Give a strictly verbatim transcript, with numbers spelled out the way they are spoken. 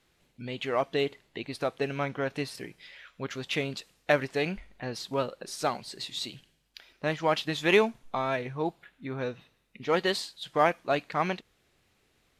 Major update, biggest update in Minecraft history, which will change everything as well as sounds, as you see. Thanks for watching this video. I hope you have enjoyed this. Subscribe, like, comment.